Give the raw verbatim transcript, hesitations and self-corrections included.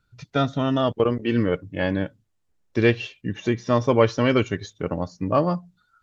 Bittikten sonra ne yaparım bilmiyorum. Yani direkt yüksek lisansa başlamayı da çok istiyorum aslında ama